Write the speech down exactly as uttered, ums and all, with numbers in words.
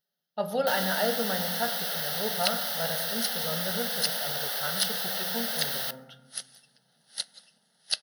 Obwohl eine allgemeine Taktik in Europa, war das insbesondere für das amerikanische Publikum ungewohnt.